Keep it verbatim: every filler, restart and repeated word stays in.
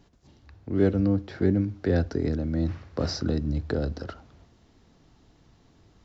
вернуть фильм пятый элемент последний кадр